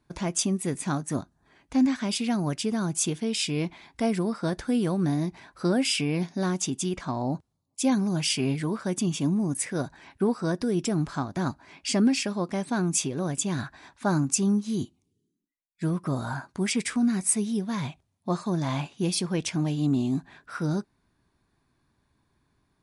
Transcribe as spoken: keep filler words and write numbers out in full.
他亲自操作，但他还是让我知道起飞时该如何推油门，何时拉起机头，降落时如何进行目测，如何对正跑道，什么时候该放起落架，放襟翼。如果不是出那次意外，我后来也许会成为一名合